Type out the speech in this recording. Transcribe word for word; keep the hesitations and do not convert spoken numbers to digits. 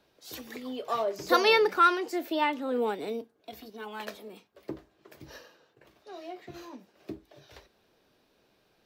He, uh, Tell me in the comments if he actually won and if he's not lying to me. No, he actually won.